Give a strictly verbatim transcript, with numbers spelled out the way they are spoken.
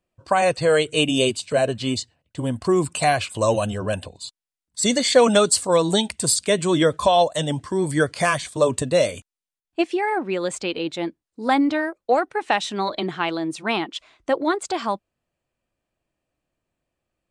proprietary eighty-eight strategies to improve cash flow on your rentals. See the show notes for a link to schedule your call and improve your cash flow today. If you're a real estate agent, lender, or professional in Highlands Ranch that wants to help